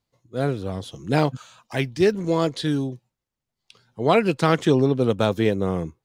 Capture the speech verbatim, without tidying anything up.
That is awesome. Now, I did want to I wanted to talk to you a little bit about Vietnam.